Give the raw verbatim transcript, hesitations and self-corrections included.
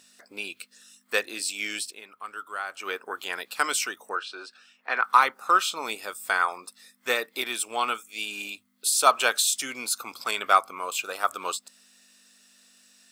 technique that is used in undergraduate organic chemistry courses. And I personally have found that it is one of the subjects students complain about the most, or they have the most